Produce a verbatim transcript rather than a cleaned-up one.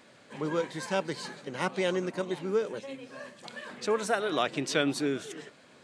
We work to establish in Happy and in the companies we work with. So what does that look like in terms of